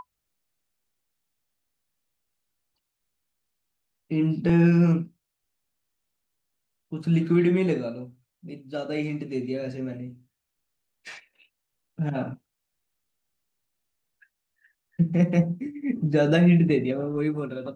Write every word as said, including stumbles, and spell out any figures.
Hint कुछ liquid में लगा लो। ये ज्यादा ही हिंट दे दिया वैसे मैंने। हाँ। ज्यादा हिंट दे दिया, मैं वही बोल रहा था।